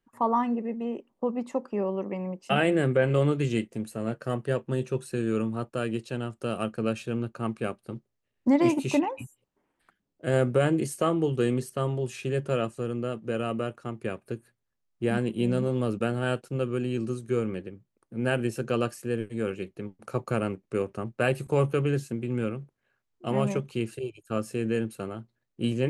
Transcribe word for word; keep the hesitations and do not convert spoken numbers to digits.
falan gibi bir hobi çok iyi olur benim için. Aynen ben de onu diyecektim sana. Kamp yapmayı çok seviyorum. Hatta geçen hafta arkadaşlarımla kamp yaptım. Nereye Üç kişi. gittiniz? Ee, ben İstanbul'dayım. İstanbul Şile taraflarında beraber kamp yaptık. Yani Hmm. inanılmaz. Ben hayatımda böyle yıldız görmedim. Neredeyse galaksileri görecektim. Kapkaranlık bir ortam. Belki korkabilirsin bilmiyorum. Ama Evet. çok keyifliydi. Tavsiye ederim sana. İlgilenir